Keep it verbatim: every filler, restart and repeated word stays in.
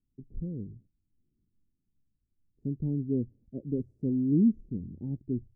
okay. Sometimes the, uh, the solution after